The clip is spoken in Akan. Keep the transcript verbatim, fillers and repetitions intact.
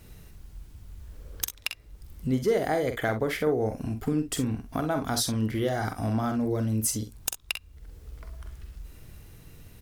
Niger ayɛ krabɔhwɛ wɔ mpuntum ɔnam asomdwee a ɔman no wɔ no nti.